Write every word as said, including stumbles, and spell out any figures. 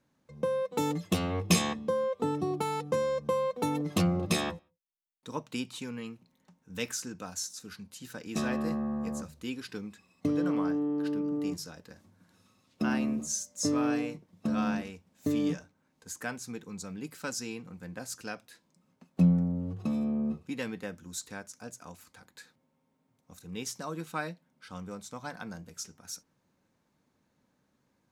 Drop-D-Tuning, Wechselbass zwischen tiefer E-Seite, jetzt auf D gestimmt, und der normal gestimmten D-Seite. Eins, zwei, drei, vier. Das Ganze mit unserem Lick versehen, und wenn das klappt, wieder mit der Blues-Terz als Auftakt. Auf dem nächsten Audiofile schauen wir uns noch einen anderen Wechselbass an.